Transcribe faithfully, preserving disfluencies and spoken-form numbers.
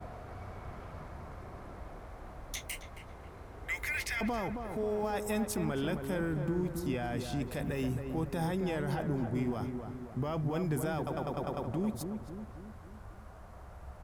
Ba kowa 'yancin mallakar dukiya shi kadai ko ta hanyar haɗin gwiwa, babu wanda za a dukiya